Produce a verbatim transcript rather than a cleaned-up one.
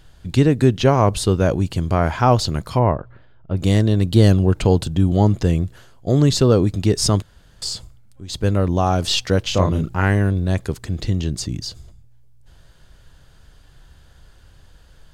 get a good job so that we can buy a house and a car. Again and again, we're told to do one thing only so that we can get something else. We spend our lives stretched on an iron neck of contingencies.